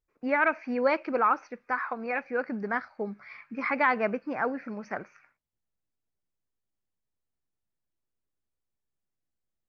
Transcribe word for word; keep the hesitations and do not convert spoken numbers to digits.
يعرف يواكب العصر بتاعهم، يعرف يواكب دماغهم. دي حاجة عجبتني قوي في المسلسل.